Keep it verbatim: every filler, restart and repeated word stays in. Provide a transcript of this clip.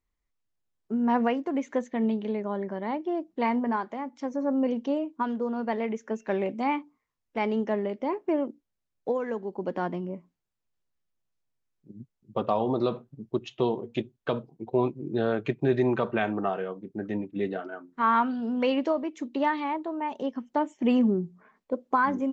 मैं वही तो डिस्कस करने के लिए कॉल करा है कि एक प्लान बनाते हैं अच्छा सा सब मिलके। हम दोनों पहले डिस्कस कर लेते हैं, प्लानिंग कर लेते हैं, फिर और लोगों को बता देंगे। बताओ मतलब कुछ तो कि, कब कौन अ, कितने दिन का प्लान बना रहे हो, कितने दिन के लिए जाना है हम। हाँ, मेरी तो अभी छुट्टियां हैं तो मैं एक हफ्ता फ्री हूँ। तो पांच हम्म, दिन